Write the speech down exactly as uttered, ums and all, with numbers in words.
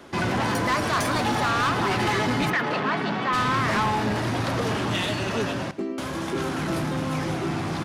ได้จ่ายเท่าไหร่ดีจ้านี่สามสิบห้าสิบจ้าเอา